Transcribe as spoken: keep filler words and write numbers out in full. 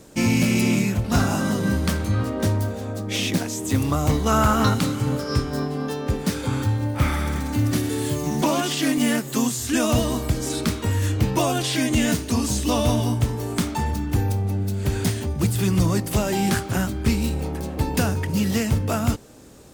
Мир мал, счастья мало, больше нету слез, больше нету слов. Быть виной твоих обид так нелепо.